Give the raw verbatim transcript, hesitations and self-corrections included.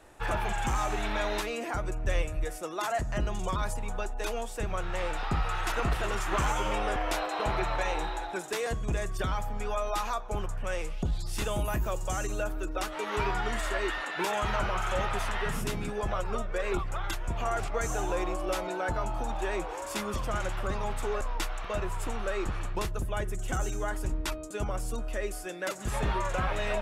Come from poverty, man, we ain't have a thing. It's a lot of animosity, but they won't say my name. Them killers ride with me, look, don't get banged. Cause they'll do that job for me while I hop on the plane. She don't like her body, left the doctor with a new shape. Blowing on my phone cause she just see me with my new babe. Heartbreaker ladies love me like I'm Cool J. She was trying to cling on to it, but it's too late. Booked the flight to Cali, rocks and in my suitcase, and every single dollar in